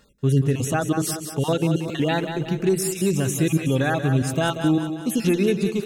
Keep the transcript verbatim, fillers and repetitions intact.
Os interessados podem detalhar o que precisa ser melhorado no Estado e sugerir de que